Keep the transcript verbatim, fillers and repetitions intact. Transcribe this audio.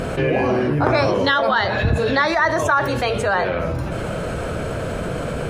Okay, now what? Now you add the sake thing to it.